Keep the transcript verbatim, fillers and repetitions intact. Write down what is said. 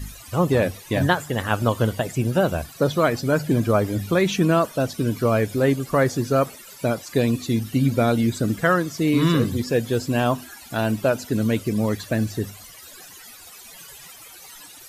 Oh, yeah, yeah. And that's going to have knock-on effects even further. That's right. So that's going to drive inflation up. That's going to drive labor prices up. That's going to devalue some currencies, mm. as we said just now, and that's going to make it more expensive.